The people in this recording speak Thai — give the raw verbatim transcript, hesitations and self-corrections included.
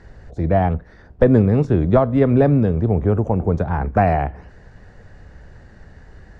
สีแดงเป็นหนึ่งในหนังสือยอดเยี่ยมเล่มหนึ่งที่ผมคิดว่าทุกคนควรจะอ่านแต่